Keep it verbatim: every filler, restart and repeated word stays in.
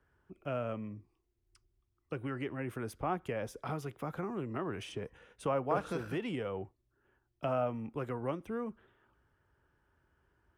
um, like we were getting ready for this podcast. I was like, fuck, I don't really remember this shit. So I watched the video, um, like a run through.